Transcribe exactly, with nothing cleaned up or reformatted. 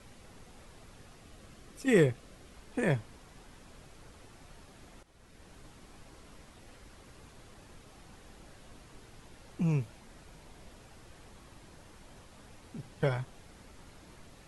Sì, sì. Mm, ok.